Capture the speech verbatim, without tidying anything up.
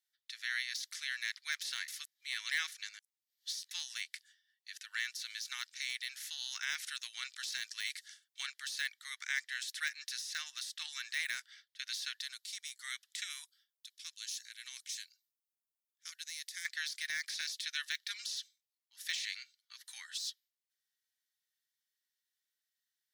to various ClearNet websites for full leak. If the ransom is not paid in full after the one percent leak, one percent group actors threaten to sell the stolen data to the Sodinokibi Group two to publish at an auction. How do the attackers get access to their victims? Well, phishing, of course.